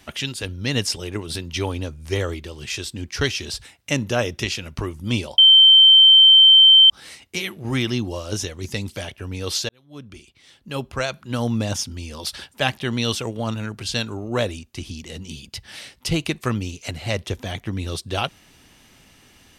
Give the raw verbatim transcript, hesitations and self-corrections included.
instructions and minutes later was enjoying a very delicious, nutritious, and dietitian-approved meal. It really was everything Factor Meals said it would be. No prep, no mess meals. Factor Meals are one hundred percent ready to heat and eat. Take it from me and head to factor meals dot com.